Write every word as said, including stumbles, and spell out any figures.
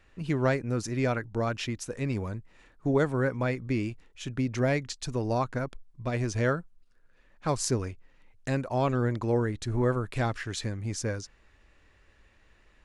He write in those idiotic broadsheets that anyone, whoever it might be, should be dragged to the lockup by his hair? How silly. And honor and glory to whoever captures him, he says.